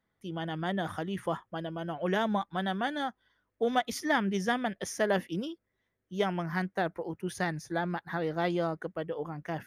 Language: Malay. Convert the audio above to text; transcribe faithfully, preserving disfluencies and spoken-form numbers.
di mana-mana khalifah, mana-mana ulama, mana-mana umat Islam di zaman as-salaf ini yang menghantar perutusan selamat hari raya kepada orang kafir.